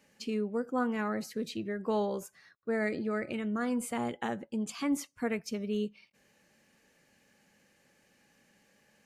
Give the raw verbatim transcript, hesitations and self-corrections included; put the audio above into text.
to work long hours to achieve your goals, where you're in a mindset of intense productivity,